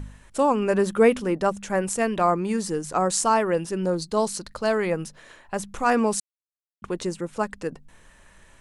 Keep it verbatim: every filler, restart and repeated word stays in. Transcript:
Song that as greatly doth transcend our muses, our sirens in those dulcet clarions, as primal which is reflected